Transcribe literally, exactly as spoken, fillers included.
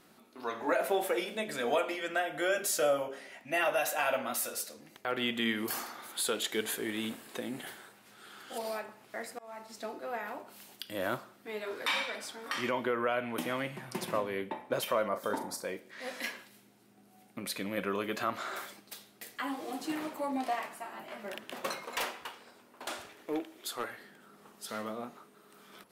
regretful for eating it because it wasn't even that good, so now that's out of my system. How do you do such good food eat thing? Well, I, first of all, I just don't go out. Yeah. I mean, I don't go to the restaurant. You don't go riding with Yummy? That's probably a, that's probably my first mistake. I'm just kidding. We had a really good time. I don't want you to record my backside ever. Oh, sorry. Sorry about that.